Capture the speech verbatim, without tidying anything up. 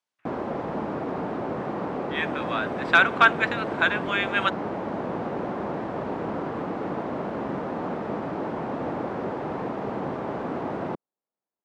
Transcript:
ये तो बात है। शाहरुख खान वैसे हर मूवी में मत